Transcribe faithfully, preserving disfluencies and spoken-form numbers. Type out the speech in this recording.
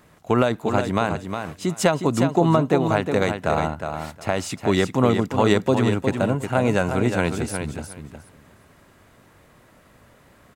골라 입고 가지만 씻지 않고 눈곱만 떼고 갈 때가 있다. 잘 씻고 예쁜 얼굴 더 예뻐지면 좋겠다는 사랑의 잔소리 전해주셨습니다.